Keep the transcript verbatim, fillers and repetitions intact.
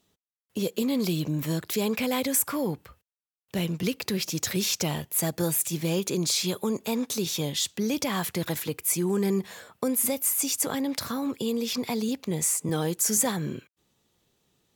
Ihr Innenleben wirkt wie ein Kaleidoskop. Beim Blick durch die Trichter zerbirst die Welt in schier unendliche, splitterhafte Reflexionen und setzt sich zu einem traumähnlichen Erlebnis neu zusammen.